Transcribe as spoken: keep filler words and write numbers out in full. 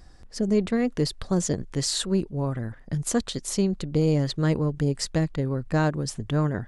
So they drank this pleasant, this sweet water, and such it seemed to be as might well be expected where God was the donor.